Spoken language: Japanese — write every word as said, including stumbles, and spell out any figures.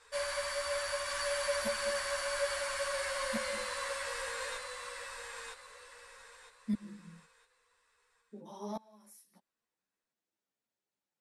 うん。わあ、す